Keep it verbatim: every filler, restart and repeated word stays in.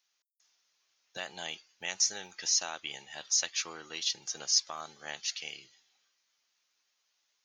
That night, Manson and Kasabian had sexual relations in a Spahn Ranch cave.